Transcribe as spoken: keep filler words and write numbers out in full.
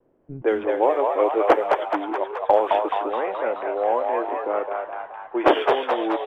There's a lot of other things we also saying, and one is that we soon would